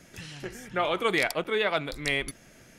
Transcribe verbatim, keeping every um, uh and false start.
No, otro día, otro día cuando me